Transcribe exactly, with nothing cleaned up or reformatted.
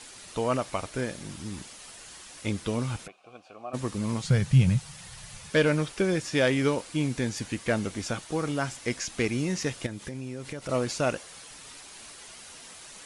toda la parte, en todos los aspectos del ser humano, porque uno no se detiene. Pero en ustedes se ha ido intensificando, quizás por las experiencias que han tenido que atravesar